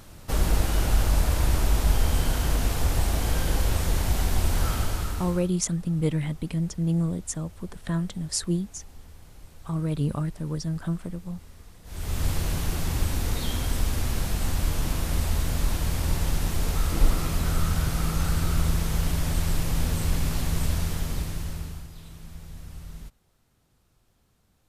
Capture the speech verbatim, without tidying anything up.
Already something bitter had begun to mingle itself with the fountain of sweets. Already Arthur was uncomfortable.